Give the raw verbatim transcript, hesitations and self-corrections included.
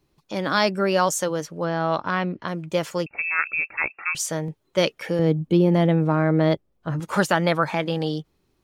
And I agree also as well. I'm I'm definitely a person that could be in that environment. Of course, I never had any